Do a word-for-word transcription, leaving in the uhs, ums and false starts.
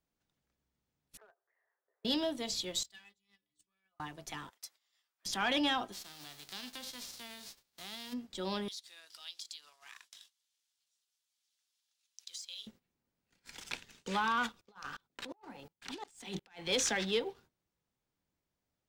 The theme of this year's Star Jam is We're Alive with Talent. We're starting out with a song by the Gunther Sisters, then Joel and his crew are going to do a rap. You see? Blah, blah. Boring. I'm not excited by this, are you?